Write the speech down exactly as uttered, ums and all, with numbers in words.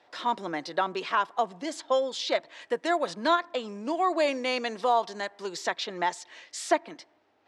complimented on behalf of this whole ship that there was not a Norway name involved in that blue section mess. Second,